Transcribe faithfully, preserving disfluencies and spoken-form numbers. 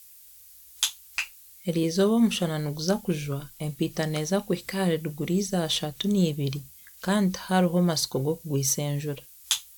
Erizooba omushana niguza kujwa, empeta neeza kuhika aha riguru izashatu n'ibiri kandi tihariho masiko g'okugwisa enjura.